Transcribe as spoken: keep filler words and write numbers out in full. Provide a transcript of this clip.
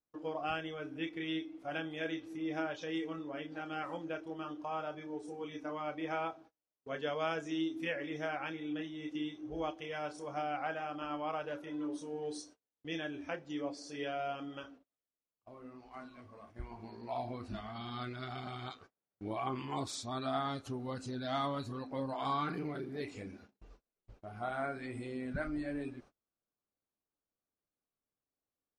القرآن والذكر فلم يرد فيها شيء، وإنما عمدة من قال بوصول ثوابها وجواز فعلها عن الميت هو قياسها على ما ورد في النصوص من الحج والصيام. قول المؤلف رحمه الله تعالى: وأما الصلاة وتلاوة القرآن والذكر فهذه لم يرد